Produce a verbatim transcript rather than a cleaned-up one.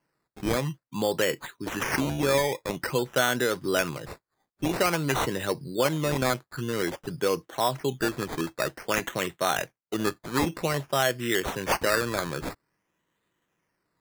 Jan Malbec, who's the C E O and co-founder of Lemless. He's on a mission to help one million entrepreneurs to build profitable businesses by twenty twenty-five, in the three point five years since starting Lemless.